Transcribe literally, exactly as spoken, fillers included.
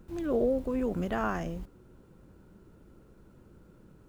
ไม่รู้กูอยู่ไม่ได้